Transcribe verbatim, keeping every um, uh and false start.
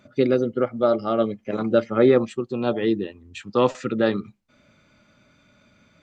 أكيد لازم تروح بقى الهرم الكلام ده، فهي مشكلته إنها بعيدة يعني مش متوفر دايما.